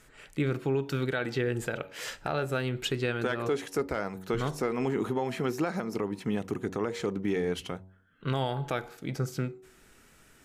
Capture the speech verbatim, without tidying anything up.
Liverpoolu tu wygrali dziewięć zero, ale zanim przejdziemy to do... jak ktoś chce ten, ktoś no. chce, no musi, chyba musimy z Lechem zrobić miniaturkę, to Lech się odbije jeszcze. No tak, idąc tym